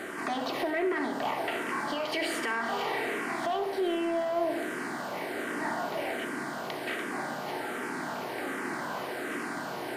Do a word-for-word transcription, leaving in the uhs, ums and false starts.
Thank you for my money back. Here's your stuff. Thank you.